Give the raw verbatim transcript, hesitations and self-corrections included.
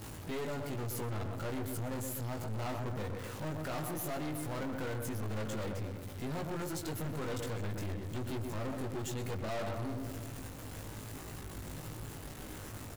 تیرہ کلو سونا، قریب ساڑھے سات لاکھ روپے اور کافی ساری فورن کرنسیز وغیرہ چرائی تھی۔ یہاں پولیس اسٹیفن کو اریسٹ کر لیتی ہے، جو کہ فاروق کے پوچھنے کے بعد